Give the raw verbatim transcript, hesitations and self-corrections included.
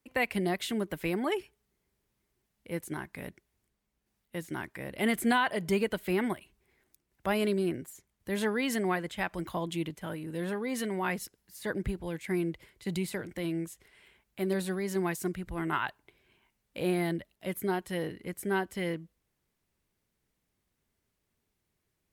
that connection with the family, it's not good. It's not good. And it's not a dig at the family by any means. There's a reason why the chaplain called you to tell you. There's a reason why certain people are trained to do certain things. And there's a reason why some people are not. And it's not to, it's not to